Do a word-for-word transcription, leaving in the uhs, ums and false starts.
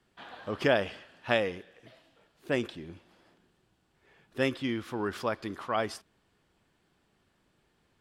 Okay, hey, thank you. Thank you for reflecting Christ